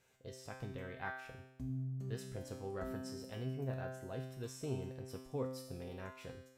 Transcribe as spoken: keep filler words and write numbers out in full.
is secondary action. This principle references anything that adds life to the scene and supports the main action.